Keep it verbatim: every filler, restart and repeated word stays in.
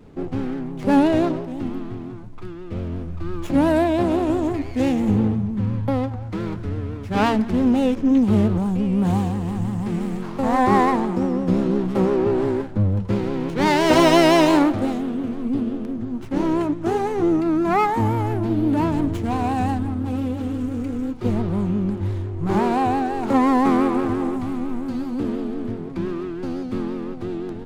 Trying, trying, trying to make heaven mine. Tramping, tramping, Lord, I'm trying to make heaven mine.